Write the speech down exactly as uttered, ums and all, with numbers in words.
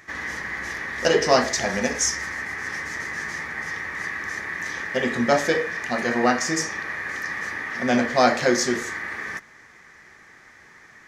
Let it dry for ten minutes. Then you can buff it like other waxes, and then apply a coat of